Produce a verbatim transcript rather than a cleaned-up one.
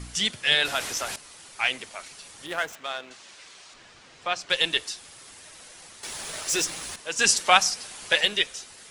Deep L hat gesagt, eingepackt. Wie heißt man? Fast beendet. Es ist, es ist fast beendet.